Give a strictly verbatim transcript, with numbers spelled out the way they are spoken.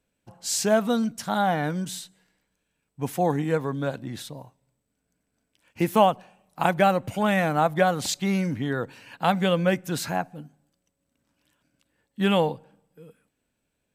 seven times before he ever met Esau. He thought, I've got a plan. I've got a scheme here. I'm going to make this happen. You know,